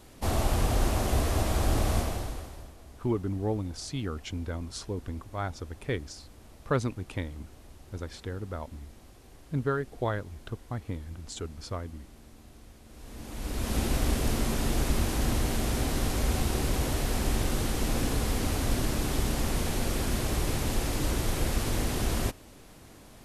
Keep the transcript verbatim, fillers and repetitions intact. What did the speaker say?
who had been rolling a sea urchin down the sloping glass of a case, presently came, as I stared about me, and very quietly took my hand and stood beside me.